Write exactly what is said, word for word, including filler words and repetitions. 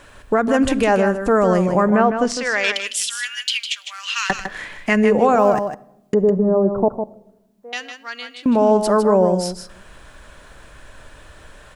Rub them together thoroughly or melt the cerate and stir in the tincture while hot and the oil it is nearly cold. Then run into molds or rolls.